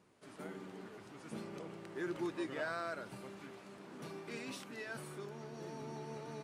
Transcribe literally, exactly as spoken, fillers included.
Ir būti geras iš tiesų.